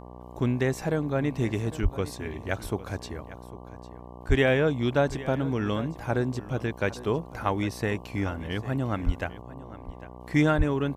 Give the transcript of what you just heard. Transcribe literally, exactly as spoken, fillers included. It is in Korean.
군대 사령관이 되게 해줄 것을 약속하지요. 그리하여 유다 지파는 물론 다른 지파들까지도 다윗의 귀환을 환영합니다. 귀환에 오른